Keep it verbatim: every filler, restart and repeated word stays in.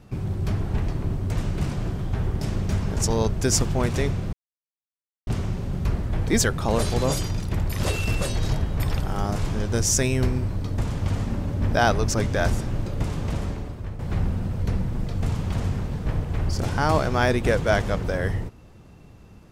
That's a little disappointing. These are colorful though. Uh, they're the same. That looks like death. So how am I to get back up there?